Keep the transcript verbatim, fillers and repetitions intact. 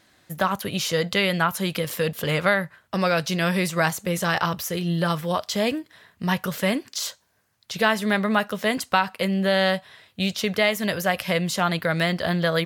That's what you should do, and that's how you give food flavour. Oh my God, do you know whose recipes I absolutely love watching? Michael Finch. Do you guys remember Michael Finch back in the YouTube days when it was like him, Shani Grimmond and Lily